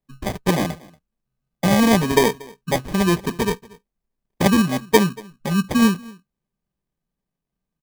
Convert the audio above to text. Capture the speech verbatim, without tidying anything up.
ആരാണിവിടെ ഭക്ഷണം വെച്ചിട്ടത്? അതിൽ മൊത്തം തീറ്റയും